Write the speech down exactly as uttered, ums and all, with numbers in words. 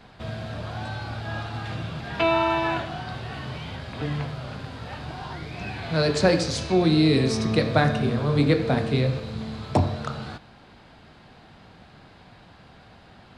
Now, it takes us four years to get back here. When we get back here,